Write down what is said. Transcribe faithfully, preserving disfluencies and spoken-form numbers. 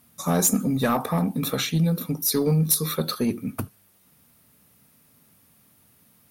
Reisen, um Japan in verschiedenen Funktionen zu vertreten.